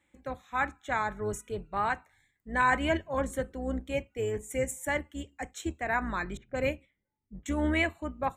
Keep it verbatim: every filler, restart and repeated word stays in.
तो हर चार रोज़ के बाद नारियल और जैतून के तेल से सर की अच्छी तरह मालिश करें। जुएं खुद ब